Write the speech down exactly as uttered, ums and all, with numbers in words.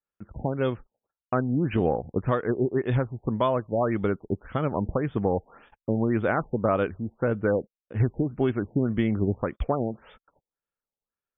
it's kind of unusual. It's hard. It, it has a symbolic value, but it's it's kind of unplaceable. And when he was asked about it, he said that his, his belief that human beings are just like plants,